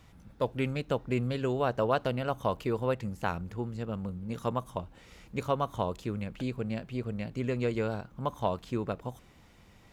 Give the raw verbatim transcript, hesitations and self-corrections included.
ตกดินไม่ตกดินไม่รู้ว่ะแต่ว่าตอนนี้เราขอคิวเขาไว้ถึงสามทุ่มใช่ป่ะมึงนี่เขามาขอนี่เขามาขอคิวเนี่ยพี่คนเนี้ยพี่คนเนี้ยที่เรื่องเยอะๆเขามาขอคิวแบบเขา